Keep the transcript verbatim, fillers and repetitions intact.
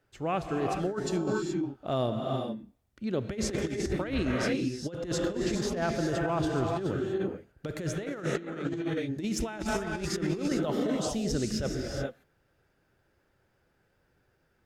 roster. It's more to, um, um, you know, basically praise what this coaching staff and this roster is doing, because they are doing these last three weeks and really the whole season except